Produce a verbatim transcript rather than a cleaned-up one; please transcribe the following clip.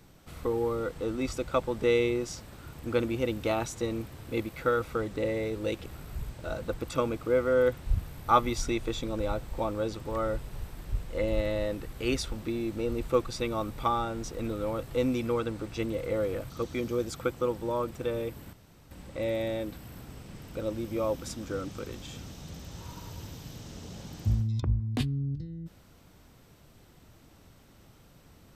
for at least a couple days. I'm going to be hitting Gaston, maybe Kerr for a day, Lake, uh, the Potomac River, obviously fishing on the Occoquan Reservoir, and Ace will be mainly focusing on ponds in the, nor in the Northern Virginia area. Hope you enjoyed this quick little vlog today, and I'm going to leave you all with some drone footage.